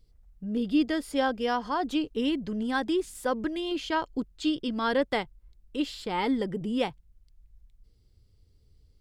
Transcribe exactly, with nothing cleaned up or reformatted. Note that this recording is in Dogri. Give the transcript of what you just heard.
मिगी दस्सेआ गेआ हा जे एह् दुनिया दी सभनें शा उच्ची इमारत ऐ। एह् शैल लगदी ऐ!